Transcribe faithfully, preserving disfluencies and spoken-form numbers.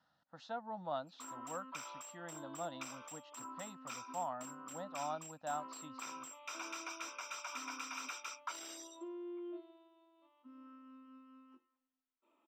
For several months, the work of securing the money with which to pay for the farm went on without ceasing.